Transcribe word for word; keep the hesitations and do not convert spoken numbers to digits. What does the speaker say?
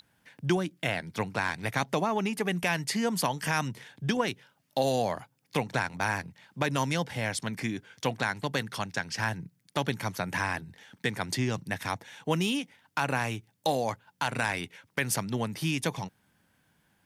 ด้วย and ตรงกลางนะครับแต่ว่าวันนี้จะเป็นการเชื่อมสองคำด้วย or ตรงกลางบ้าง binomial pairs มันคือตรงกลางต้องเป็น conjunction ต้องเป็นคำสันธานเป็นคำเชื่อมนะครับวันนี้อะไร or อะไรเป็นสำนวนที่เจ้าของ